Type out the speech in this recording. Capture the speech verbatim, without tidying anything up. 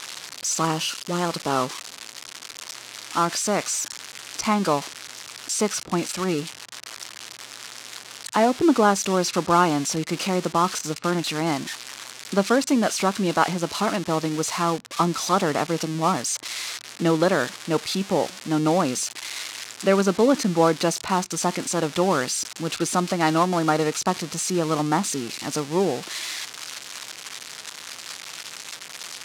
slash wildbow. Arc six, Tangle, six point three. I opened the glass doors for Brian so he could carry the boxes of furniture in. The first thing that struck me about his apartment building was how uncluttered everything was. No litter, no people, no noise. There was a bulletin board just past the second set of doors, which was something I normally might have expected to see a little messy, as a rule.